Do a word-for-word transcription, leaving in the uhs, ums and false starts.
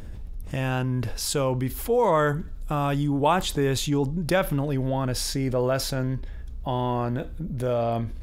And so before uh, you watch this, you'll definitely want to see the lesson on the